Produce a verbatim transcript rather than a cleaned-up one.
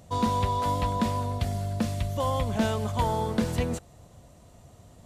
方向看清楚。